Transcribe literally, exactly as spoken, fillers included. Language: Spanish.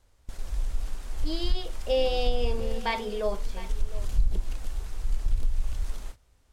y eh, Bariloche.